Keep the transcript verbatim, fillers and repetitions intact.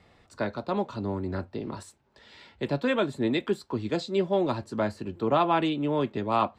使い方も可能になっています。例えばですね、ネクスコ東日本が発売するドラ割においては、